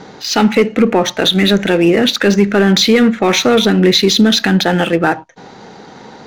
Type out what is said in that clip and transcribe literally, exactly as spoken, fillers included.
S'han fet propostes més atrevides que es diferencien força dels anglicismes que ens han arribat.